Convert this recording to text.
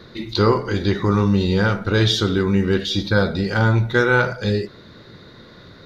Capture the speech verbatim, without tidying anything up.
Diritto ed Economia presso le università di Ankara e